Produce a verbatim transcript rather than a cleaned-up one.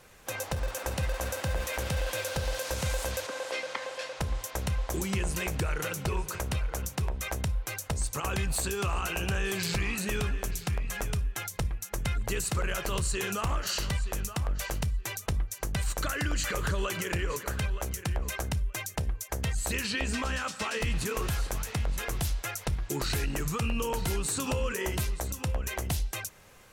Уездный городок с провинциальной жизнью, где спрятался наш в колючках лагерек. Здесь жизнь моя пойдет уже не в ногу с волей,